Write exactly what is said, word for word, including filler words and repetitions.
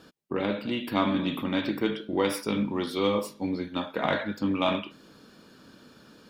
Bradley kam in die Connecticut Western Reserve, um sich nach geeignetem Land